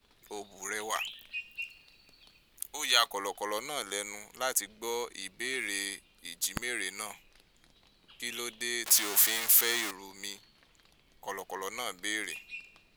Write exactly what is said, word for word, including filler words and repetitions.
òbúrẹ́wà. Ó ya kọ̀lọ̀kọ̀lọ̀ náà lẹ́nu láti gbọ́ ìbéèrè ìjímèrè náà. Kí ló dé tí o fi ń fẹ́ ìrù mi? Kọ̀lọ̀kọ̀lọ̀ náà béèrè.